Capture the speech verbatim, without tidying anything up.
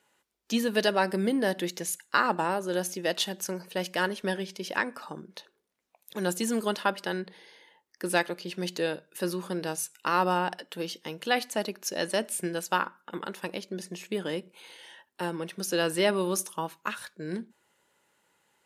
Diese wird aber gemindert durch das Aber, sodass die Wertschätzung vielleicht gar nicht mehr richtig ankommt. Und aus diesem Grund habe ich dann gesagt, okay, ich möchte versuchen, das Aber durch ein gleichzeitig zu ersetzen. Das war am Anfang echt ein bisschen schwierig und ich musste da sehr bewusst drauf achten.